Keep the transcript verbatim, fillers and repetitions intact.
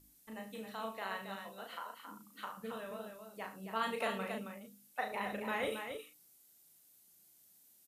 อันนั้นกินข้าวกันเขาก็ถามถามถามขึ้นเลยว่าอยากมีบ้านด้วยกันไหมแต่งงานกันไหม